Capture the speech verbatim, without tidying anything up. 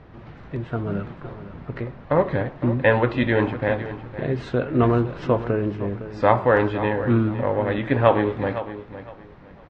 in some other. Okay. Okay. Mm. And what do you do in Japan? It's uh, normal software engineer. Software engineer. Mm. Oh wow, you can help me with my